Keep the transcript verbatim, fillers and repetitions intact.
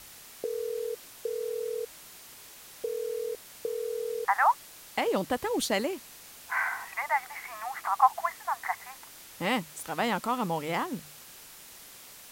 Allô? Hey, on t'attend au chalet. Je viens d'arriver chez nous. Je suis encore coincée dans le trafic. Hein? Tu travailles encore à Montréal?